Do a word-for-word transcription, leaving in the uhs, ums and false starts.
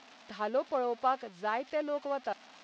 धालो पळोवपाक जायते लोक वतात.